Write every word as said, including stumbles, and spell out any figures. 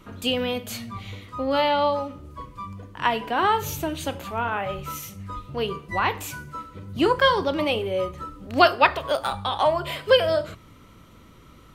Damn it. Well, I got some surprise. Wait, what? You got eliminated. Wait, what? The, uh, uh, wait, uh,